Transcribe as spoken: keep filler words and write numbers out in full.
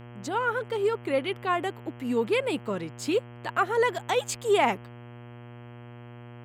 जँ अहाँ कहियो क्रेडिट कार्डक उपयोगे नहि करैत छी तँ अहाँ लग अछि किएक?